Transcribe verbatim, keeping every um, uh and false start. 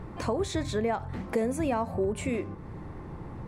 透视治疗更是要获取。